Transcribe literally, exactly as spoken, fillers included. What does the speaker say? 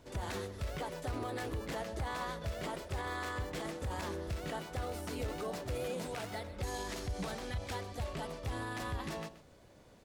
Kata mwanangu kata, kata, kata, kata usiogope. Wa dada, mwana kata, kata.